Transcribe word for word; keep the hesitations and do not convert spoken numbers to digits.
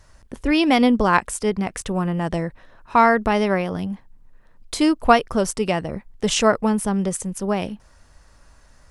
The three men in black stood next to one another, hard by the railing, two quite close together, the short one some distance away.